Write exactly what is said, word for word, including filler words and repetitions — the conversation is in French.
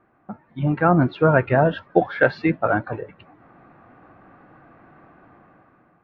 Il incarne un tueur à gages pourchassé par un collègue.